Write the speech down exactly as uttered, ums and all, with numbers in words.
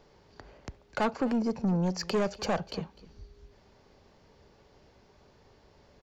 как выглядят немецкие овчарки